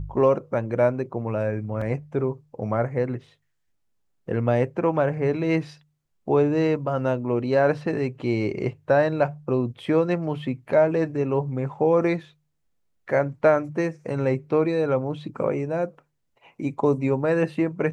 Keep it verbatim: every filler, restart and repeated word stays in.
folclore tan grande como la del maestro Omar Geles. El maestro Omar Geles puede vanagloriarse de que está en las producciones musicales de los mejores cantantes en la historia de la música vallenata y con Diomedes siempre